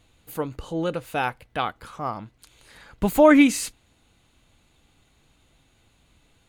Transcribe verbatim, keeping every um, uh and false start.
from PolitiFact dot com. Before he